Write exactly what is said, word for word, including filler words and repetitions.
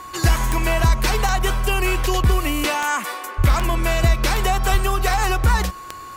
ਲੱਕ ਮੇਰਾ ਕਹਿੰਦਾ ਜਿੱਤਣੀ ਤੂੰ ਦੁਨੀਆ, ਕੰਮ ਮੇਰੇ ਕਹਿੰਦੇ ਤੈਨੂੰ ਜੇਲ੍ਹ ਭੇਜ।